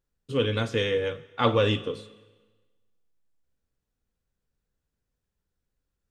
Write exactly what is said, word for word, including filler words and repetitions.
Suelen hacer aguaditos.